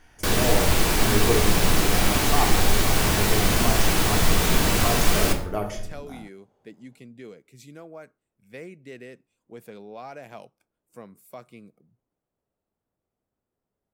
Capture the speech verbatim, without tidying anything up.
And we put it on top and get much, much, much better production. Tell you that you can do it. Because you know what? They did it with a lot of help from fucking